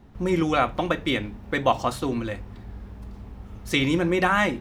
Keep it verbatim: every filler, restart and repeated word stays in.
ไม่รู้ล่ะต้องไปเปลี่ยนไปบอกคอสตูมมาเลยสีนี้มันไม่ได้